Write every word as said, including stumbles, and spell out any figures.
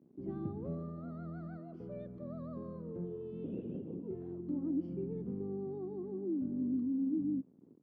朝往事踪影，往事踪影。